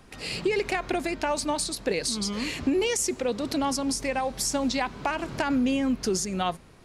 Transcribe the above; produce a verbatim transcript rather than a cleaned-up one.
E ele quer aproveitar os nossos preços. Uhum. Nesse produto, nós vamos ter a opção de apartamentos em Nova